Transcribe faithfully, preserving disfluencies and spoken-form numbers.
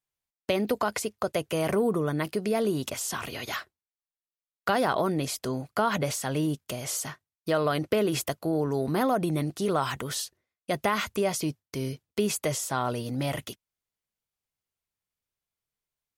Pentukaksikko tekee ruudulla näkyviä liikesarjoja. Kaja onnistuu kahdessa liikkeessä, jolloin pelistä kuuluu melodinen kilahdus ja tähtiä syttyy pistesaaliin merkki.